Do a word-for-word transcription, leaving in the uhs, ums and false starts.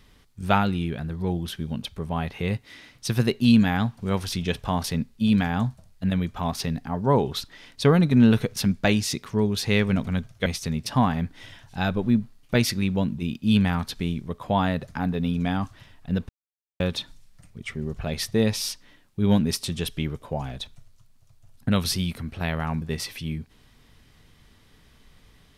value and the rules we want to provide here. So for the email, we obviously just pass in email and then we pass in our rules. So we're only going to look at some basic rules here. We're not going to waste any time, uh, but we basically want the email to be required and an email, and the password, which we replace this, we want this to just be required. And obviously you can play around with this if you